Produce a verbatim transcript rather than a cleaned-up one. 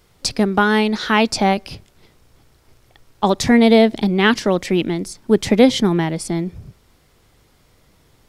to combine high-tech, alternative, and natural treatments with traditional medicine